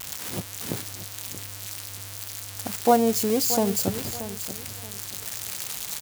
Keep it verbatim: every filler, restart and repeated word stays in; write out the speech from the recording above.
а в планете есть солнце